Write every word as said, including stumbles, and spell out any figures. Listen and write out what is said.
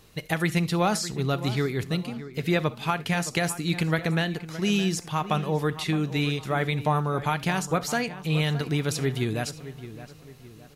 everything to us. Everything we love to, to hear what you're thinking. If you have a podcast guest that you can recommend, can please recommend, pop on over to the Thriving Farmer podcast website and leave us a review. That's